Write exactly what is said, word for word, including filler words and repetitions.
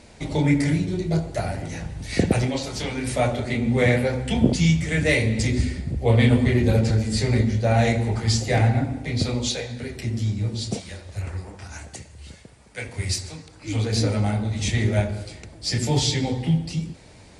come grido di battaglia, a dimostrazione del fatto che in guerra tutti i credenti, o almeno quelli della tradizione giudaico-cristiana, pensano sempre che Dio stia dalla loro parte. Per questo José Saramago diceva: se fossimo tutti